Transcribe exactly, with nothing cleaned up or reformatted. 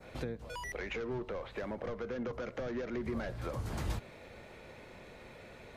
Ricevuto, stiamo provvedendo per toglierli di mezzo.